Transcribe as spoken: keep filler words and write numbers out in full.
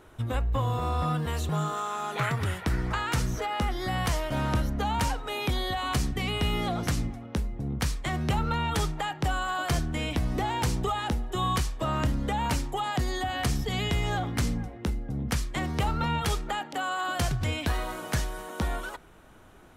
Me pones mal a mí. Aceleras todos mis latidos. Es que me gusta todo de ti. De tú a tu parte, ¿cuál he sido? Es que me gusta todo de ti.